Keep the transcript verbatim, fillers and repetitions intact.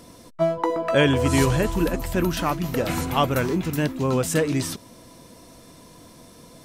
الفيديوهات الأكثر شعبية عبر الإنترنت ووسائل السوشيال